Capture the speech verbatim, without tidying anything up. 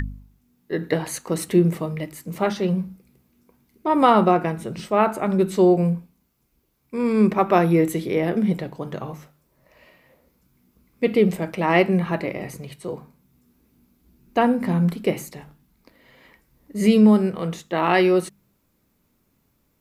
das Kostüm vom letzten Fasching. Mama war ganz in Schwarz angezogen. Papa hielt sich eher im Hintergrund auf. Mit dem Verkleiden hatte er es nicht so. Dann kamen die Gäste. Simon und Darius